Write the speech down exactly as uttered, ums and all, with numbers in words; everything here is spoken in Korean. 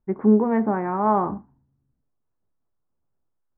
네, 궁금해서요.